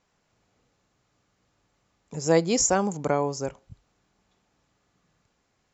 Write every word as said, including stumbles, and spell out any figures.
зайди сам в браузер